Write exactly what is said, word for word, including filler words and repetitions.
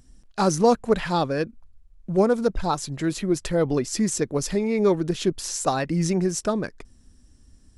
As luck would have it, one of the passengers who was terribly seasick was hanging over the ship's side, easing his stomach.